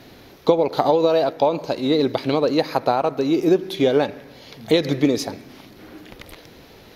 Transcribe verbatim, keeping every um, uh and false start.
gobolka awdal ee aqoonta iyo ilbaxnimada iyo xadaarada iyo idabtu yaalaan ayaad gudbinaysaan